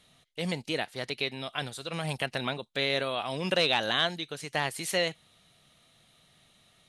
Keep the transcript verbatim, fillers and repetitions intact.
Es mentira, fíjate que no- a nosotros nos encanta el mango, pero aún regalando y cositas así se